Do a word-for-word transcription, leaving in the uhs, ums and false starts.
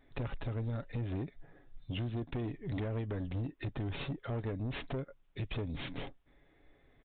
Carterien aisé, Giuseppe Garibaldi était aussi organiste et pianiste.